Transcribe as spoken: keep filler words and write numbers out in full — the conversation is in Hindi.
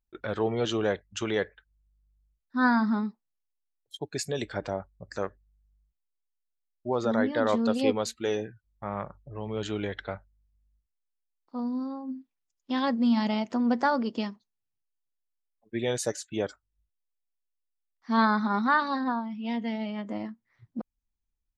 Romeo Juliet Juliet. हाँ हाँ। उसको किसने लिखा था मतलब? Was a Romeo writer of the Juliet. Famous play. हाँ, रोमियो जूलियट का। अम, याद नहीं आ रहा है, तुम बताओगे क्या? William Shakespeare. हाँ हाँ हाँ हाँ हाँ, याद आया याद आया।